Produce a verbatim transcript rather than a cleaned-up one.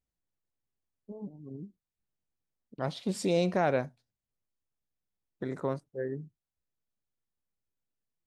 Uhum. Acho que sim, hein, cara. Ele consegue.